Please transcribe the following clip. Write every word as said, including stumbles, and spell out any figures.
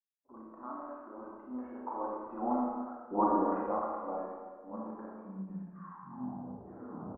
Bulgarisch-Florentinische Koalition wurde der Schlacht bei Monte Cassino.